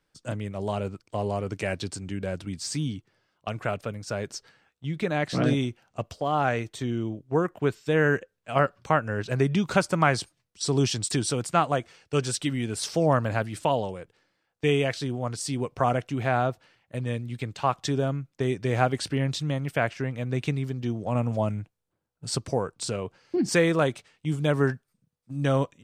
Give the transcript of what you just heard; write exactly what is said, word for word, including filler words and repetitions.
I mean, a lot of a lot of the gadgets and doodads we see on crowdfunding sites, you can actually right. apply to work with their art partners, and they do customize solutions too. So it's not like they'll just give you this form and have you follow it. They actually want to see what product you have, and then you can talk to them. They they have experience in manufacturing, and they can even do one-on-one support. So hmm. say like you've never know